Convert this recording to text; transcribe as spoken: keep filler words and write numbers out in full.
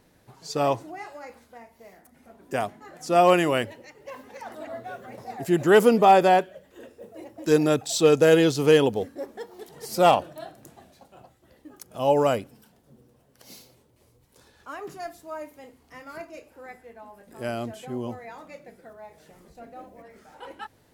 So, wet wipes back there. Yeah. So anyway, if you're driven by that, then that's uh, that is available. So, all right. I'm Jeff's wife, and, and I get corrected all the time. Yeah, so don't worry, I'll get the correction. So don't worry about it.